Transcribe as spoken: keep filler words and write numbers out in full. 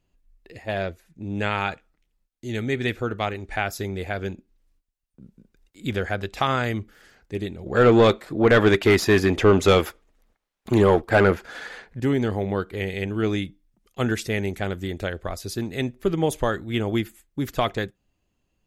have not, you know, maybe they've heard about it in passing. They haven't either had the time, they didn't know where to look, whatever the case is in terms of, you know, kind of doing their homework and, and really understanding kind of the entire process. And and for the most part, you know, we've we've talked at